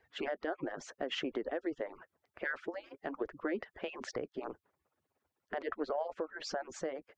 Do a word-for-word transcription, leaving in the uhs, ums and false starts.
She had done this, as she did everything, carefully and with great painstaking. And it was all for her son's sake,